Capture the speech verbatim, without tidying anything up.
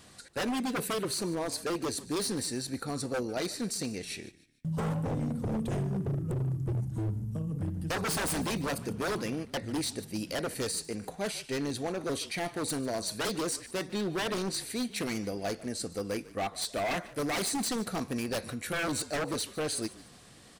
That may be the fate of some Las Vegas businesses because of a licensing issue. Douglas has indeed left the building, at least if the edifice in question is one of those chapels in Las Vegas that do weddings featuring the likeness of the late rock star. The licensing company that controls Elvis Presley